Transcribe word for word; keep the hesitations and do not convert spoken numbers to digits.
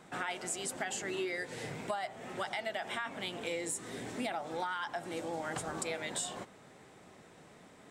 high disease pressure year, but what ended up happening is we had a lot of navel orange worm damage.